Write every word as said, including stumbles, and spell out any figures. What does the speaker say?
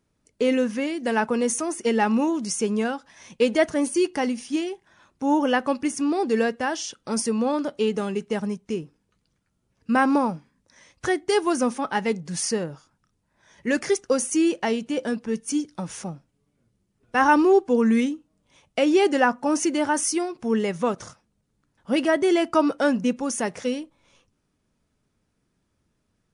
élevés dans la connaissance et l'amour du Seigneur et d'être ainsi qualifiés pour l'accomplissement de leurs tâches en ce monde et dans l'éternité. Maman, traitez vos enfants avec douceur. Le Christ aussi a été un petit enfant. Par amour pour lui, ayez de la considération pour les vôtres. Regardez-les comme un dépôt sacré